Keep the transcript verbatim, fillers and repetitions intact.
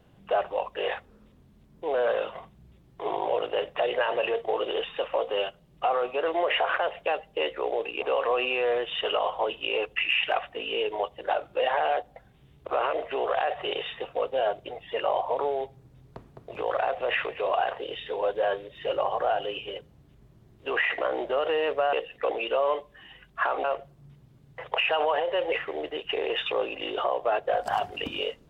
در واقع مورد در این عملیات مورد استفاده قرار گرفت، مشخص کرد که جمهوری دارای سلاح‌های پیشرفته متنوع است و هم جرأت استفاده از این سلاح‌ها رو جرأت و شجاعت استفاده از این سلاح‌ها رو علیه دشمن داره و ایران هم شواهد نشون میده که اسرائیلی‌ها بعد از حمله